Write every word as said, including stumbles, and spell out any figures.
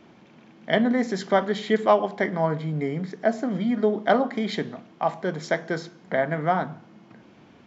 Analysts described the shift out of technology names as a reallocation after the sector's banner run.